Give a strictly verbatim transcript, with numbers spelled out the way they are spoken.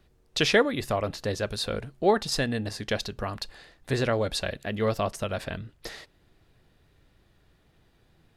To share what you thought on today's episode, or to send in a suggested prompt, visit our website at your thoughts dot f m.